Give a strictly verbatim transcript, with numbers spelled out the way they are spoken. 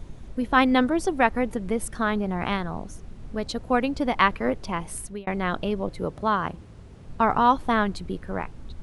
We find numbers of records of this kind in our annals, which, according to the accurate tests we are now able to apply, are all found to be correct.